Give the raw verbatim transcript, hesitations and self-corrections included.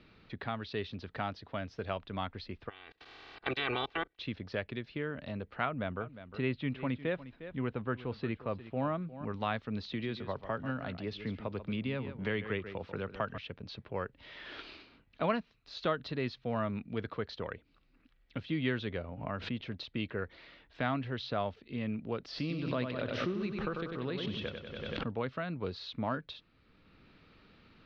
to Conversations of Consequence that help democracy thrive. I'm Dan Moulthrop, Chief Executive here and a proud member. Today's June twenty-fifth. You're with the Virtual City Club Forum. We're live from the studios of our partner, IdeaStream Public Media. We're very grateful for their partnership and support. I want to start today's forum with a quick story. A few years ago, our featured speaker found herself in what seemed like a truly perfect relationship. Her boyfriend was smart,